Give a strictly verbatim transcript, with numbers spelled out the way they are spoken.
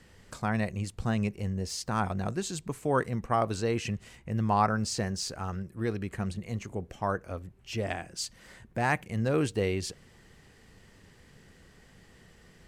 clarinet, and he's playing it in this style. Now, this is before improvisation in the modern sense um, really becomes an integral part of jazz. Back in those days,